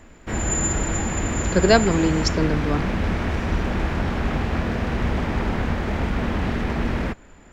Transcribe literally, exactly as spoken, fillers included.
Когда обновление стендов два?